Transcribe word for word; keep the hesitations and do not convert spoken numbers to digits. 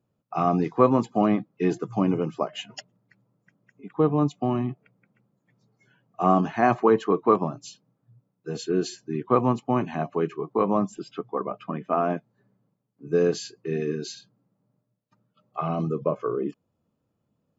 Um, the equivalence point is the point of inflection. Equivalence point, um, halfway to equivalence. This is the equivalence point, halfway to equivalence. This took, what, about twenty-five? This is um, the buffer region.